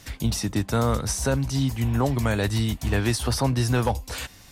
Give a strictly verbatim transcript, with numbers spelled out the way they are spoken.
Il s'est éteint samedi d'une longue maladie. Il avait soixante-dix-neuf ans.